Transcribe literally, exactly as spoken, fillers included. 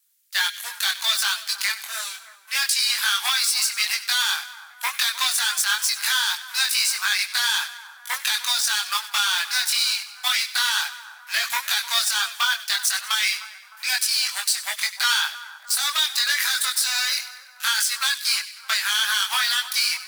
จากโครงการก่อสร้างตึกแคมป์คูเนื้อที่ห้าร้อยสี่สิบเอ็ดเฮกตาร์โครงการก่อสร้างสามสินค้าเนื้อที่สิบห้าเฮกตาร์โครงการก่อสร้างน้องปลาเนื้อที่หนึ่งเฮกตาร์และโครงการก่อสร้างบ้านจัดสรรใหม่เนื้อที่หกสิบหกเฮกตาร์ชาวบ้านจะได้ค่าชดเชยห้าสิบล้านกีบไปหาห้าร้อยล้านกีบ